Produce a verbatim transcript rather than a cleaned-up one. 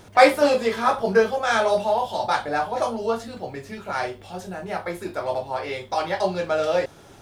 ไปสืบสิครับผมเดินเข้ามารปภก็ขอบัตรไปแล้วเขาก็ต้องรู้ว่าชื่อผมเป็นชื่อใครเพราะฉะนั้นเนี่ยไปสืบจากรปภเองตอนนี้เอาเงินมาเลย